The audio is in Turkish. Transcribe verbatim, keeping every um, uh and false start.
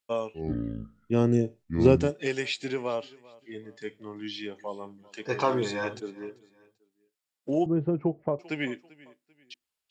var. Yani zaten eleştiri var yeni teknolojiye falan. E tabii Teknolojinin yani. getirdiği. O mesela çok farklı bir